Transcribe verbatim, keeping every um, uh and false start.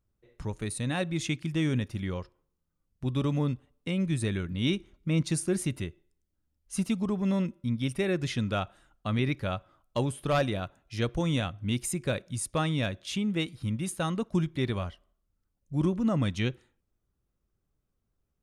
profesyonel bir şekilde yönetiliyor. Bu durumun en güzel örneği Manchester City. City grubunun İngiltere dışında Amerika, Avustralya, Japonya, Meksika, İspanya, Çin ve Hindistan'da kulüpleri var. Grubun amacı